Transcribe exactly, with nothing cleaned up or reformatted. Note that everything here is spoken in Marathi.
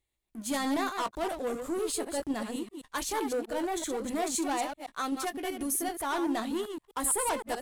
ज्यांना आपण ओळखूही शकत नाही अशा लोकांना शोधण्याशिवाय आमच्याकडे दुसरं काम नाही असं वाटतं